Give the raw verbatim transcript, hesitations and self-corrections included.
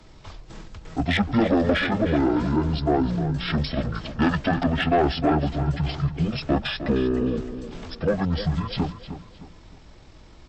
Это же первая машина моя, я не знаю, с чем сравнить. Я ведь только начинаю осваивать водительский курс, так что строго не судите.